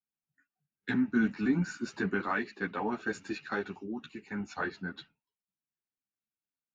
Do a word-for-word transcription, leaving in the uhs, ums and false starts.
Im Bild links ist der Bereich der Dauerfestigkeit rot gekennzeichnet.